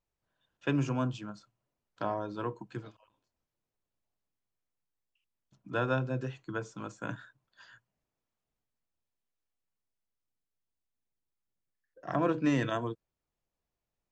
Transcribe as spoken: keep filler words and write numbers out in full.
فيلم جومانجي مثلا، بتاع ذا روك وكيفن. ده ده ده ضحك بس مثلا. عملوا اتنين عملوا